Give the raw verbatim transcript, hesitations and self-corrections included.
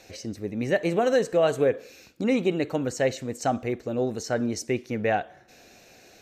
with him. He's, he's one of those guys where, you know, you get in a conversation with some people and all of a sudden you're speaking about